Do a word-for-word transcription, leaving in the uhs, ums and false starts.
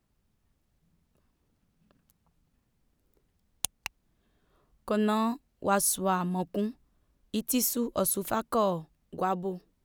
Kɔnɔ́ wa swa mɔkɔ́ ítísú ɔsúfá kɔ gwábó.